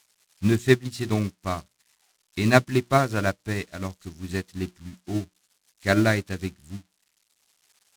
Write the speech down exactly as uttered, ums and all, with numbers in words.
Ne faiblissez donc pas, et n'appelez pas à la paix alors que vous êtes les plus hauts, qu'Allah est avec vous.